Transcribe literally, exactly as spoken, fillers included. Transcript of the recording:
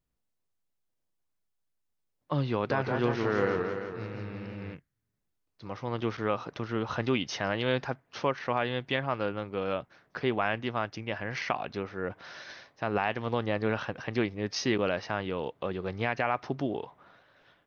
嗯，有，但是就是嗯，怎么说呢，就是很就是很久以前了，因为他说实话，因为边上的那个可以玩的地方景点很少，就是像来这么多年，就是很很久以前就去过了，像有呃有个尼亚加拉瀑布，